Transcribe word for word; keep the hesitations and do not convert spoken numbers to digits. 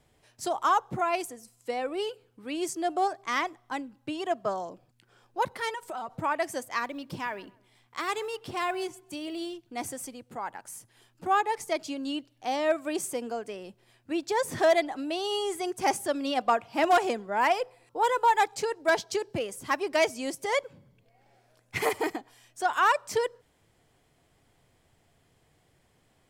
So our price is very reasonable and unbeatable. What kind of uh, products does Atomy carry? Atomy carries daily necessity products, products that you need every single day. We just heard an amazing testimony about Hemohim, right? What about our toothbrush toothpaste? Have you guys used it? So our toothbrush